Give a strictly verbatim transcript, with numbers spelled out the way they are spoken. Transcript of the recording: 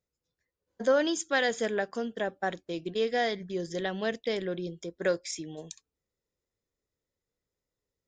Adonis para ser la contraparte griega del dios de la muerte del Oriente Próximo.